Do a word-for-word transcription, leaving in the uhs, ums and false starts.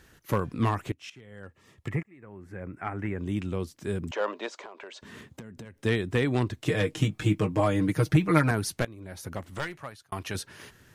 for market share, particularly those um, Aldi and Lidl, those um, German discounters. They're, they're, they they want to uh, keep people buying because people are now spending less. They got very price conscious.